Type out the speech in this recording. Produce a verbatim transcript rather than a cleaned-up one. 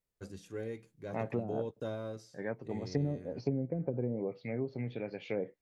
Las de Shrek, Ah, Gato con claro, Botas. el gato como... Sí, no, eh, sí, me encanta DreamWorks, me gustan mucho las de Shrek.